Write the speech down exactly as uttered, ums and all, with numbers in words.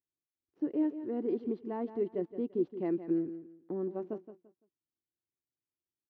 Zuerst werde ich mich gleich durch das Dickicht kämpfen. Und was das